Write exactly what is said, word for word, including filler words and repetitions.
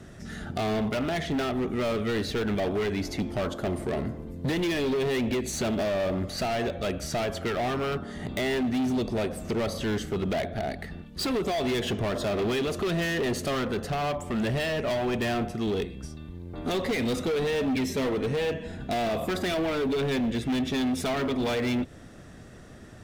Um, but I'm actually not r- very certain about where these two parts come from. Then you're going to go ahead and get some um, side like side skirt armor, and these look like thrusters for the backpack. So with all the extra parts out of the way, let's go ahead and start at the top from the head all the way down to the legs. Okay, let's go ahead and get started with the head. Uh, first thing I wanted to go ahead and just mention, sorry about the lighting.